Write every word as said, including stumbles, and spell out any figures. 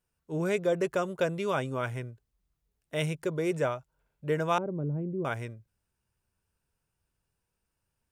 उहे गॾु कमु कंदियूं आयूं आहिनि ऐं हिक ॿिए जा ॾिण वार मल्हाईंदियूं आहिनि।